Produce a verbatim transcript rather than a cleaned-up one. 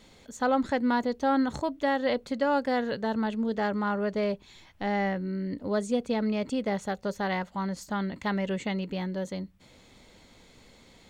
سلام خدمتتان. خوب، در ابتدا اگر در مجموع در مورد وضعیت امنیتی در سرتاسر افغانستان کمی روشنی بیاندازین.